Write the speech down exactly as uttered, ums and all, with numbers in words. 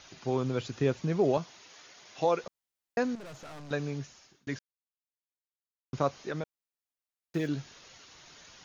på universitetsnivå har ändrats anläggnings liksom, för att jag menar, till